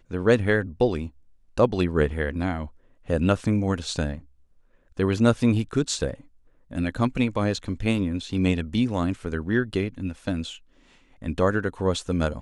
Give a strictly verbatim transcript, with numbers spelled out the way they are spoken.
The red-haired bully, doubly red-haired now, had nothing more to say. There was nothing he could say, and accompanied by his companions he made a bee-line for the rear gate in the fence and darted across the meadow.